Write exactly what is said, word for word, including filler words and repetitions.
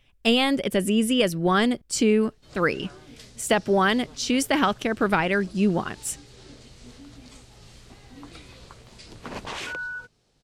And it's as easy as one, two, three. Step one, choose the healthcare provider you want.